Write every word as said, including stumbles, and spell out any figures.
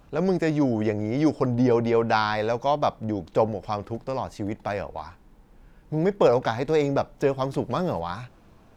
แล้วมึงจะอยู่อย่างนี้อยู่คนเดียวเดียวดายแล้วก็แบบอยู่จมกับความทุกข์ตลอดชีวิตไปเหรอวะมึงไม่เปิดโอกาสให้ตัวเองแบบเจอความสุขมั้งเหรอวะ